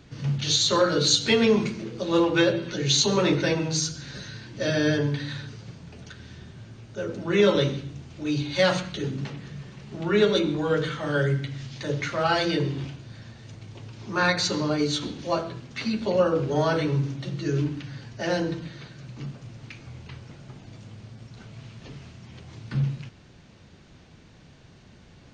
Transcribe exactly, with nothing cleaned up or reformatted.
just sort of spinning a little bit. There's so many things, and that really we have to really work hard to try and maximize what people are wanting to do. And